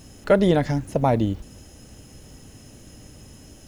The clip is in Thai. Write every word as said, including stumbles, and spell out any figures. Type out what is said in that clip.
ก็ดีนะคะสบายดี